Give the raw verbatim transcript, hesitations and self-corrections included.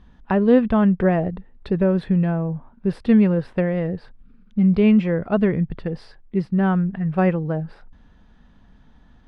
I lived on bread, to those who know, the stimulus there is. In danger, other impetus is numb and vital-less.